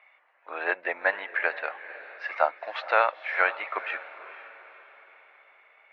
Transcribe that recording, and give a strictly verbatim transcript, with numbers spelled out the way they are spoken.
Vous êtes des manipulateurs. C'est un constat juridique objectif.